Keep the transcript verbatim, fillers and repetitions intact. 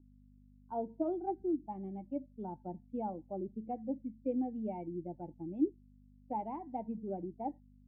El sòl resultant en aquest pla parcial qualificat de sistema viari i d'aparcaments serà de titularitat